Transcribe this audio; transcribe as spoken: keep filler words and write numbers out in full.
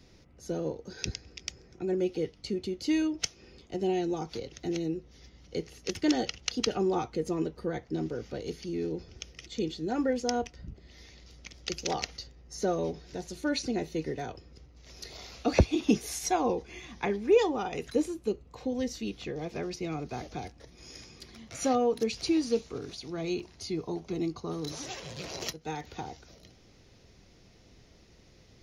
So I'm gonna make it two two two, and then I unlock it, and then it's it's gonna keep it unlocked. It's on the correct number, but if you change the numbers up, it's locked. So that's the first thing I figured out. Okay, so I realized this is the coolest feature I've ever seen on a backpack. So there's two zippers, right, to open and close the backpack.